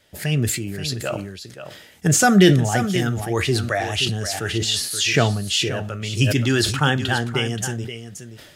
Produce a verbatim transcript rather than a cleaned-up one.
fame a few years ago. Years ago. And some didn't and like some him didn't for like his brashness, for his, for his showmanship. showmanship. I mean, he could do his primetime dance in the